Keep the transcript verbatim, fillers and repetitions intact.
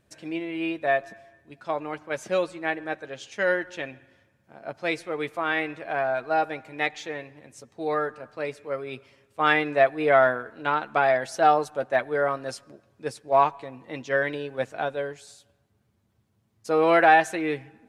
community that we call Northwest Hills United Methodist Church, and a place where we find uh, love and connection and support, a place where we find that we are not by ourselves, but that we're on this this walk and, and journey with others. So, Lord, I ask that you